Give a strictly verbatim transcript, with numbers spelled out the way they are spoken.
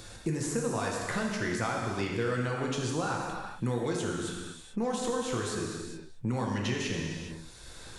In the civilized countries, I believe there are no witches left, nor wizards, nor sorceresses, nor magicians.